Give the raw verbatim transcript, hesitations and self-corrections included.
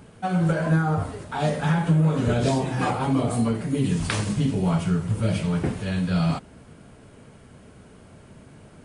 Um, but now, I, I have to warn you, I don't have, I'm a, I'm a comedian, so I'm a people watcher professionally, and uh,